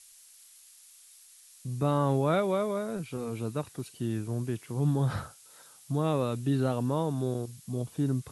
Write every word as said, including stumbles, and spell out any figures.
Ben ouais, ouais, ouais, je- j'adore tout ce qui est zombie, tu vois. Moi, moi euh, bizarrement, mon, mon film